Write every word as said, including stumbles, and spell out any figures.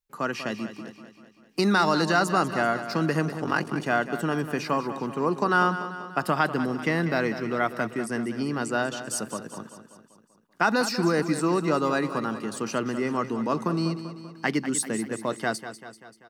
کار شدید بوده. این مقاله جذبم کرد چون بهم کمک میکرد بتونم این فشار رو کنترل کنم و تا حد ممکن برای جلو رفتن توی زندگیم ازش استفاده کنم. قبل از شروع اپیزود یادآوری کنم که سوشال مدیای ما رو دنبال کنید. اگه دوست دارید به پادکست